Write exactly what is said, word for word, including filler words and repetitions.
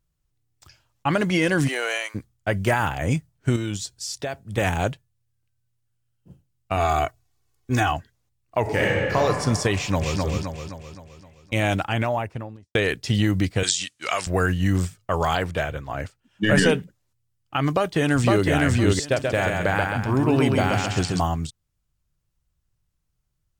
I'm going to be interviewing a guy whose stepdad, uh, now, okay, call it sensationalism. And I know I can only say it to you because of where you've arrived at in life. I said, I'm about to interview about a guy interview whose stepdad, stepdad back, brutally bashed his mom's.